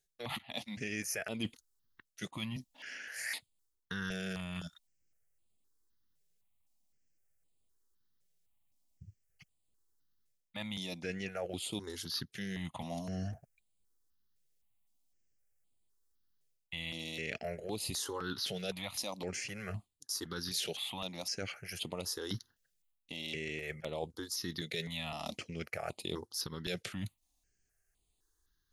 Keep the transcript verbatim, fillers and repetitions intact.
Ouais, mais c'est un des plus connus. Euh, Même il y a Daniel Larousseau, mais je sais plus comment. Et en gros, c'est sur son adversaire dans le film. C'est basé sur son adversaire, justement la série. Et bah, leur but, c'est de gagner un tournoi de karaté. Ça m'a bien plu.